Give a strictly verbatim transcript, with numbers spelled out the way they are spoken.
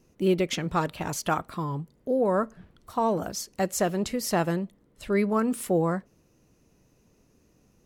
the addiction podcast dot com, or call us at seven two seven, three one four,